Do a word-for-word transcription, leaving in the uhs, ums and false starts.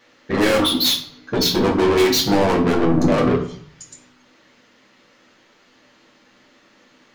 and yet it's considerably smaller than a lot of